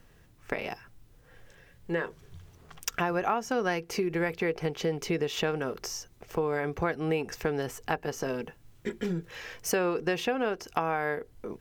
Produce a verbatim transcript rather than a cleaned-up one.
Freya. Now, I would also like to direct your attention to the show notes for important links from this episode. So the show notes are